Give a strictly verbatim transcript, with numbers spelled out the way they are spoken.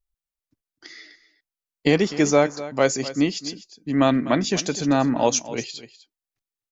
Ehrlich gesagt weiß ich nicht, wie man manche Städtenamen ausspricht.